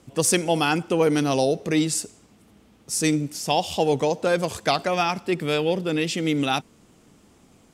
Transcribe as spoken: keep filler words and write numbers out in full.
Das sind Momente, wo in einem Lobpreis sind Sachen, wo Gott einfach gegenwärtig geworden ist in meinem Leben.